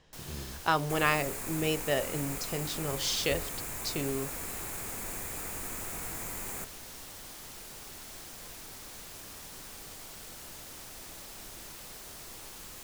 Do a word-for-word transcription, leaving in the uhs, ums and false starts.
Um, when I made the intentional shift to